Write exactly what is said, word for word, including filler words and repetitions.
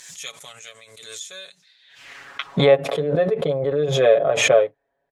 Japoncam İngilizce. Yetkili dedik İngilizce aşağı.